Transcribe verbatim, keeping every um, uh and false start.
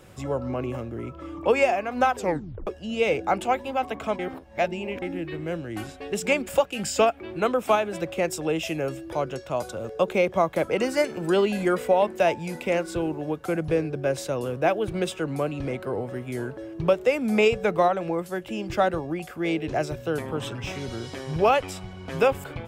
You are money hungry. Oh yeah, and I'm not talking about E A. I'm talking about the company at the integrated memories. This game fucking sucks. Number five is the cancellation of Project Alta. Okay, PopCap, it isn't really your fault that you canceled what could have been the bestseller. That was Mister Moneymaker over here. But they made the Garden Warfare team try to recreate it as a third-person shooter. What the f